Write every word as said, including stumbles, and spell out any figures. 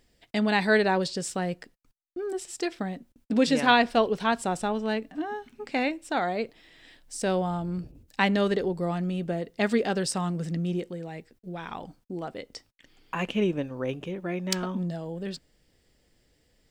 And when I heard it, I was just like, mm, this is different, which is yeah. how I felt with hot sauce. I was like, eh, okay, it's all right. So um, I know that it will grow on me, but every other song was an immediately like, wow, love it. I can't even rank it right now. No, there's